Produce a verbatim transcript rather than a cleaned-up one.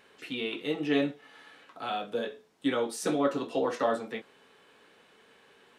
P A engine uh, that, you know, similar to the Polar Stars and things.